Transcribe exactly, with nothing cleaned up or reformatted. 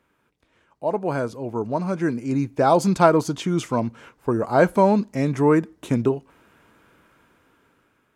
Audible has over one hundred eighty thousand titles to choose from for your iPhone, Android, Kindle,